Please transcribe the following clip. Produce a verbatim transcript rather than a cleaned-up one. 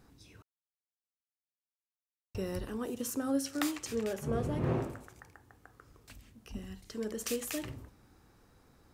You good. I want you to smell this for me. Tell me what it smells like. Good. Tell me what this tastes like.